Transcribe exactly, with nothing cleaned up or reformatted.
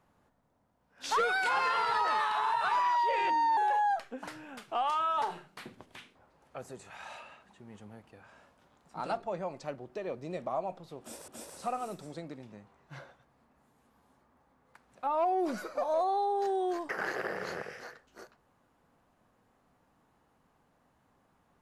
슛! 아! 아! 알았어, 준비 좀 할게요. 안 아파, 형. 잘 못 때려. 니네 마음 아파서 사랑하는 동생들인데. 아우! 아우!